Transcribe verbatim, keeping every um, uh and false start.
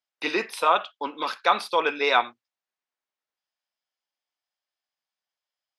glitzert und macht ganz dolle Lärm.